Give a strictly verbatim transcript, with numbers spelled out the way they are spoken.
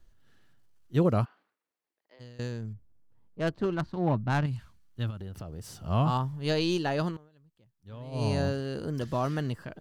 Jo då. Uh, jag tror Lasse Åberg. Det var din favorit. Ja. ja, jag gillar ju honom väldigt mycket. Ja. Han är en underbar människa.